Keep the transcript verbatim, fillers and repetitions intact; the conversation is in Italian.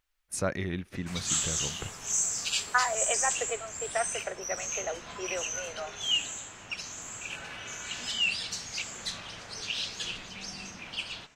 e il film si interrompe. Ah, esatto, che non si sa se praticamente la uccide o meno.